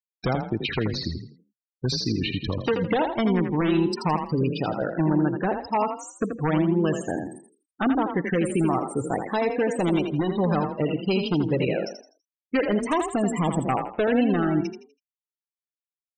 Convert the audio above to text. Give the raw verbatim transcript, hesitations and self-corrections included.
Doc with Tracy. Let's see what she talks about. Your gut and your brain talk to each other, and when the gut talks, the brain listens. I'm Doctor Tracy Marks, a psychiatrist, and I make mental health education videos. Your intestines has about thirty-nine